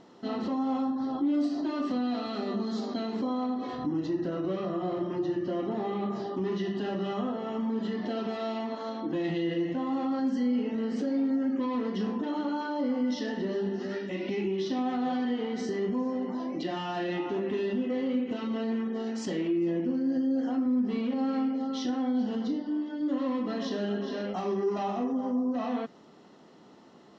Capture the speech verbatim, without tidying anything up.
मुस्तफा मुस्तफा मुजतबा मुजतबा मुजतबा मुजतबा बहरे ताज़ीम सर को झुकाए शजर एक इशारे से हो जाए टुकड़े कमर सैयदुल अंबिया शाह जिन्नो बशर अल्लाह अल्लाह